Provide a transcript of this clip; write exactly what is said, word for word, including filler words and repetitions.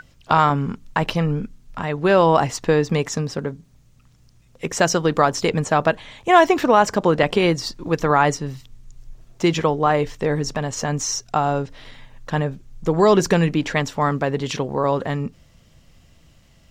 um, I can, I will, I suppose, make some sort of excessively broad statements out. But, you know, I think for the last couple of decades, with the rise of digital life, there has been a sense of kind of the world is going to be transformed by the digital world, and